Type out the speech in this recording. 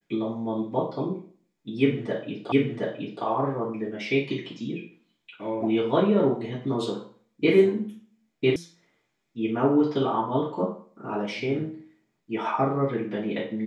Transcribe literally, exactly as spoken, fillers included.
لمّا البطل يبدأ يت يبدأ يتعرّض لمشاكل كتير آه. ويغيّر وجهات نظره، قدر يموّت العمالقة علشان يحرّر البني آدمين.